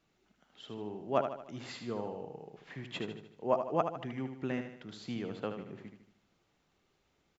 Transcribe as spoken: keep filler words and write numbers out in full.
So what is your future? What what do you plan to see yourself in the future?